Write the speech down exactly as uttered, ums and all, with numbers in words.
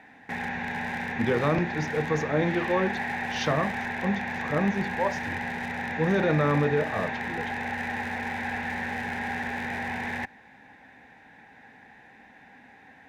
Der Rand ist etwas eingerollt, scharf und fransig-borstig, woher der Name der Art rührt.